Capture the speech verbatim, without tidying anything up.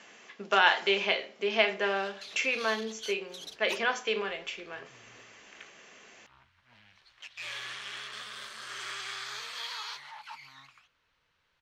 but they had they have the three months thing, like you cannot stay more than three months.